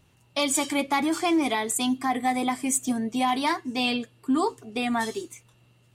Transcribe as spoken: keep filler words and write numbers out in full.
El secretario general se encarga de la gestión diaria del Club de Madrid.